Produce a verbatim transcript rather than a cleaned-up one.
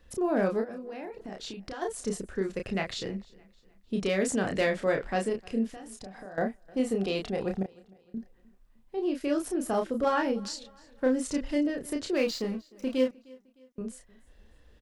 moreover aware that she does disapprove the connection. He dares not therefore at present confess to her his engagement with Marianne, and he feels himself obliged, from his dependent situation, to give